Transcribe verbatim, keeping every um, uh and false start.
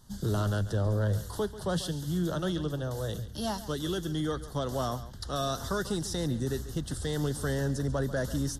Lana Del Rey. Quick question. You, I know you live in L A. Yeah. But you lived in New York for quite a while. Uh, Hurricane Sandy, did it hit your family, friends, anybody back east?